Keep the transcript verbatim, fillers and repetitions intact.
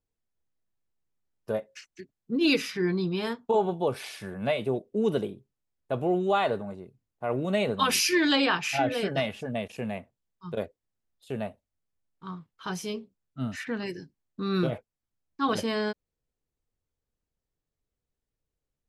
对，历史里面。不不不，室内就屋子里，它不是屋外的东西，它是屋内的东哦，西。室内啊，室啊，内的。室内室内室内，啊对，室内。啊，好行，嗯，室内的。嗯，对对。那我先。